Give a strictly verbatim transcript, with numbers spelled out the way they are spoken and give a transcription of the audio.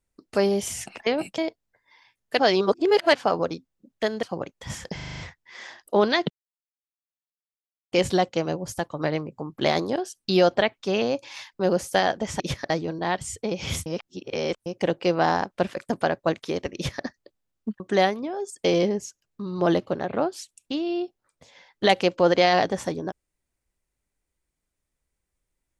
Pues creo que, creo, dime, dime cuál favorita, tendré favoritas. Una que es la que me gusta comer en mi cumpleaños y otra que me gusta desayunar, eh, sí, eh, creo que va perfecta para cualquier día. Cumpleaños es mole con arroz y la que podría desayunar